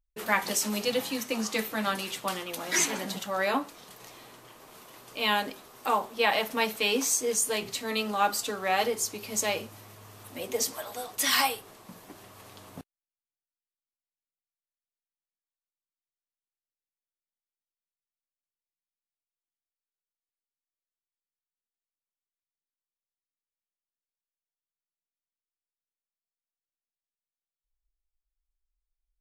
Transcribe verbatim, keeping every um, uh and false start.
practice, and we did a few things different on each one anyways in the tutorial. And oh yeah, if my face is like turning lobster red, it's because I made this one a little tight.